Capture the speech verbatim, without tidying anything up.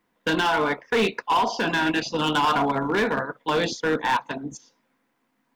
The Nottawa Creek, also known as the Nottawa River, flows through Athens.